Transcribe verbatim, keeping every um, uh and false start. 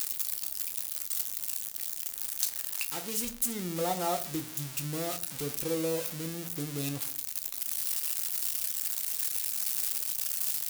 Aku sih tim malanga begigima dotrolo munu pembeno.